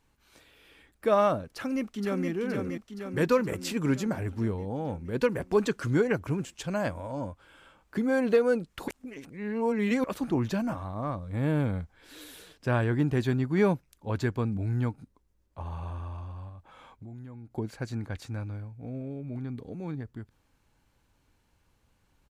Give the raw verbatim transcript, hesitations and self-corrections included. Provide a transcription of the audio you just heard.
그러니까 창립기념일을 창립 기념일, 매달 며칠 그러지 말고요. 매달 몇 번째 금요일에 그러면 좋잖아요. 금요일 되면 토요일이 와서 놀잖아. 예. 자, 여긴 대전이고요. 어제 본 목련, 아, 목련꽃 사진 같이 나눠요. 오, 목련 너무 예뻐요.